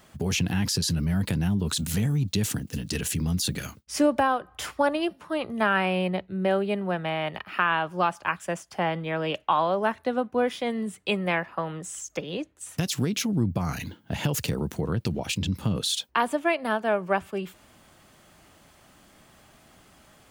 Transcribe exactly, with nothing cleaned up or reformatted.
Abortion access in America now looks very different than it did a few months ago. So about twenty point nine million women have lost access to nearly all elective abortions in their home states. That's Rachel Rubine, a healthcare reporter at The Washington Post. As of right now, there are roughly